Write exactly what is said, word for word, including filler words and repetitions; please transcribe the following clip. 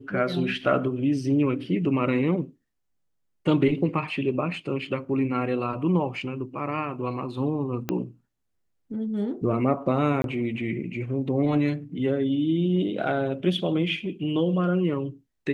caso, o estado vizinho aqui do Maranhão também compartilha bastante da culinária lá do norte, né? Do Pará, do Amazonas, do, Uhum. do Amapá, de, de, de Rondônia, e aí, ah, principalmente no Maranhão,